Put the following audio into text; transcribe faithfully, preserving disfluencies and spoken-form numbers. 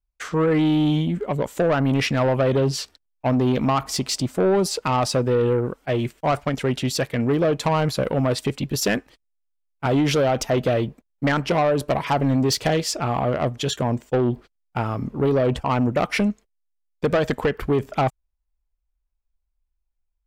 three, I've got four ammunition elevators on the Mark sixty-fours, uh, so they're a five point three two second reload time, so almost fifty percent. Uh, usually I take a mount gyros, but I haven't in this case. Uh, I, I've just gone full um, reload time reduction. They're both equipped with uh,